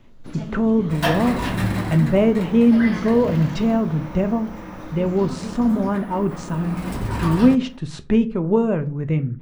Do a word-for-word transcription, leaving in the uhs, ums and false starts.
He told the wolf and bade him go and tell the devil there was someone outside who wished to speak a word with him.